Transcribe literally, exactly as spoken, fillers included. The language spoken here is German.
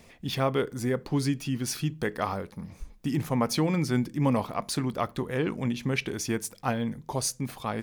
Ich habe sehr positives Feedback erhalten. Die Informationen sind immer noch absolut aktuell und ich möchte es jetzt allen kostenfrei